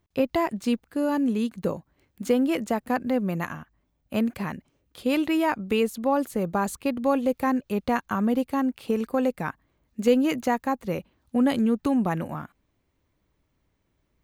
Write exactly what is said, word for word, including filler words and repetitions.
ᱮᱴᱟᱜ ᱡᱤᱵᱠᱟᱹᱟᱱ ᱞᱤᱜᱽ ᱫᱚ ᱡᱮᱜᱮᱫ ᱡᱟᱠᱟᱛ ᱨᱮ ᱢᱮᱱᱟᱜᱼᱟ, ᱮᱱᱠᱷᱟᱱ ᱠᱷᱮᱞ ᱨᱮᱭᱟᱜ ᱵᱮᱥᱵᱚᱞ ᱥᱮ ᱵᱟᱥᱠᱮᱴᱵᱚᱞ ᱞᱮᱠᱟᱱ ᱮᱴᱟᱜ ᱟᱢᱮᱨᱤᱠᱟᱱ ᱠᱷᱮᱞ ᱠᱚ ᱞᱮᱠᱟ ᱡᱮᱜᱮᱫ ᱡᱟᱠᱟᱛ ᱨᱮ ᱩᱱᱟᱹᱜ ᱧᱩᱛᱩᱢ ᱵᱟᱹᱱᱩᱜᱼᱟ ᱾